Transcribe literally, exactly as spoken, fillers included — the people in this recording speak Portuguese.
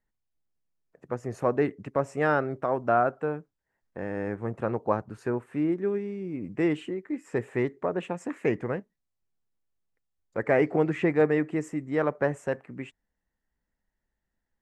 Tipo assim, só de, tipo assim, ah, em tal data, eh, vou entrar no quarto do seu filho e deixe que ser feito para deixar ser feito, né? Só que aí quando chega meio que esse dia, ela percebe que o bicho